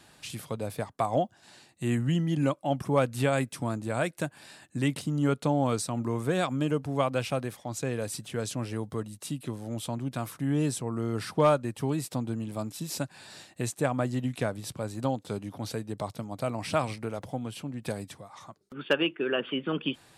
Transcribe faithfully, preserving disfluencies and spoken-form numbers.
chiffre d'affaires par an et huit mille emplois directs ou indirects. Les clignotants semblent au vert, mais le pouvoir d'achat des Français et la situation géopolitique vont sans doute influer sur le choix des touristes en deux mille vingt-six. Esther Maillet-Lucas, vice-présidente du conseil départemental en charge de la promotion du territoire. Vous savez que la saison qui